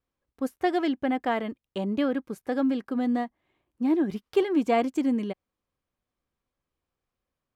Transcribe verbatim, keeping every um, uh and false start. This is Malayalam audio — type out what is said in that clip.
പുസ്തക വിൽപ്പനക്കാരൻ എൻറെ ഒരു പുസ്തകം വിൽക്കുമെന്ന് ഞാൻ ഒരിക്കലും വിചാരിച്ചിരുന്നില്ല.